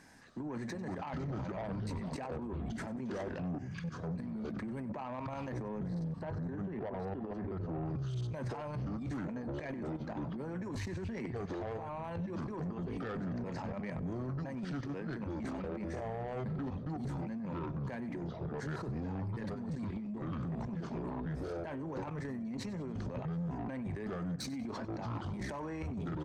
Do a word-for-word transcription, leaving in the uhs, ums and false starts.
如果是真的是二零五零家族有遗传病史的，那个比如说你爸爸妈妈那时候三四十岁或者四十多岁的时候，那他遗传的概率很大。比如说六七十岁，爸爸妈妈六六十多岁得糖尿病，那你得这种遗传的病史，遗传的那种概率就不是特别大。你再通过自己的运动控制很好。但如果他们是年轻的时候就得了，那你的几率就很大。你稍微你